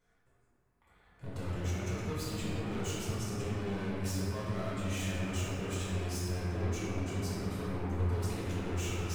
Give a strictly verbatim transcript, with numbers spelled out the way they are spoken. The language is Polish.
Dariusz Czarnowski, dzień dobry, szesnastego listopada, dziś naszym gościem jest przewodniczący Platformy Obywatelskiej Grzegorz